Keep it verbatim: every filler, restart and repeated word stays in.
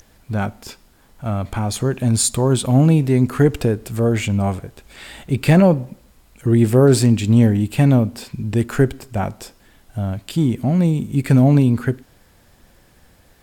that uh, password and stores only the encrypted version of it. It cannot reverse engineer. You cannot decrypt that uh, key. Only you can only encrypt.